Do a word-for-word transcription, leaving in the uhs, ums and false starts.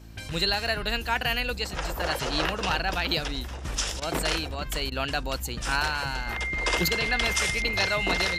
मुझे लग रहा है रोटेशन काट रहे हैं लोग जैसे जिस तरह से इमोट मार रहा भाई अभी। बहुत सही बहुत सही लौंडा बहुत सही। हाँ उसको देखना मैं स्पेक्टेटिंग कर रहा हूँ मजे में।